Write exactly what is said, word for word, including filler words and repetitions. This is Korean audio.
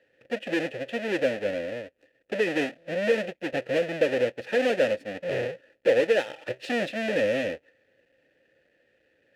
주변에 정치주의자이잖아요. 근데 이제 유명직들 다 그만둔다고 그래갖고 사임하지 않았습니까? 네. 근데 어제 아침 신문에